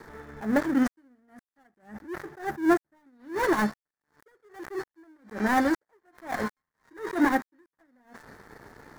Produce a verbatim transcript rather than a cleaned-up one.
الله بيرسل الناس هذا لخبرات الناس ثانية والعكس. لكن إذا كنت تتمنى جمالك أنت فائز، لو جمعت فلوس آلاف